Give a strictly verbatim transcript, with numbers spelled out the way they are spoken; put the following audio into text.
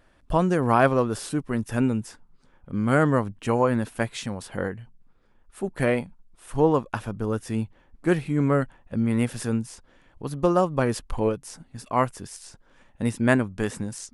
Upon the arrival of the superintendent, a murmur of joy and affection was heard. Fouquet, full of affability, good humour, and munificence, was beloved by his poets, his artists, and his men of business.